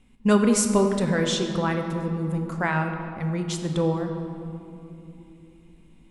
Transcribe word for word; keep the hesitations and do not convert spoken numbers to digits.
Nobody spoke to her as she glided through the moving crowd and reached the door.